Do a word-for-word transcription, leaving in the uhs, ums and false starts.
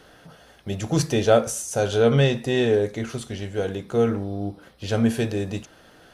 Mais du coup, c'était ja- ça n'a jamais été euh, quelque chose que j'ai vu à l'école ou j'ai jamais fait des, des-